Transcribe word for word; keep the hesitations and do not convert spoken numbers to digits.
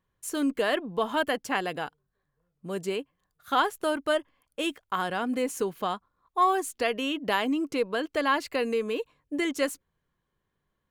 سن کر بہت اچھا لگا! مجھے خاص طور پر ایک آرام دہ صوفہ اور اسٹڈی ڈائننگ ٹیبل تلاش کرنے میں دلچسپی